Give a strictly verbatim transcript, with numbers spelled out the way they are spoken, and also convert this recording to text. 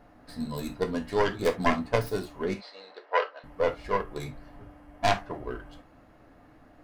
The majority of Montesa's racing department left shortly afterwards.